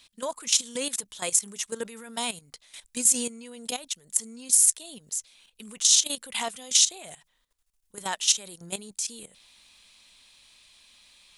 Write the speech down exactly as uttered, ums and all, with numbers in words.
nor could she leave the place in which Willoughby remained, busy in new engagements and new schemes, in which she could have no share, without shedding many tears.